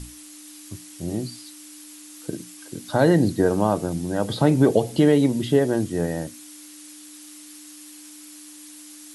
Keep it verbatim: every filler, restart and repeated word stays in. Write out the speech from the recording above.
Deniz. K- Karadeniz diyorum abi ben bunu. Ya bu sanki bir ot yemeği gibi bir şeye benziyor yani.